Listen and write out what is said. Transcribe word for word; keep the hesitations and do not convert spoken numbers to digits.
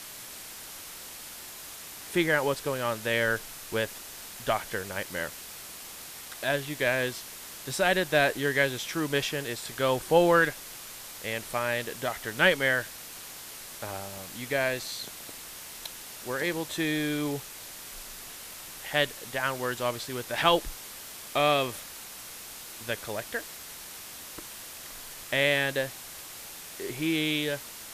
figuring out what's going on there with Doctor Nightmare. As you guys decided that your guys' true mission is to go forward and find Doctor Nightmare, uh, you guys were able to head downwards, obviously with the help of the Collector. And he